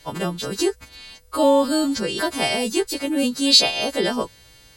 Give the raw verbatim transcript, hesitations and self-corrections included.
cộng đồng tổ chức. Cô Hương Thủy có thể giúp cho Khánh Nguyên chia sẻ về lễ hội